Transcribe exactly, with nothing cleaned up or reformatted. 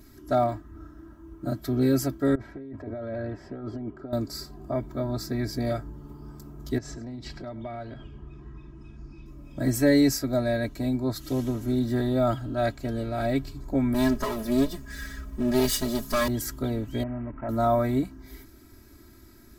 Tá, natureza perfeita, galera, e seus encantos. Ó, pra vocês verem, ó, que excelente trabalho. Mas é isso, galera, quem gostou do vídeo aí, ó, dá aquele like, comenta o vídeo, não deixa de estar inscrevendo no canal aí.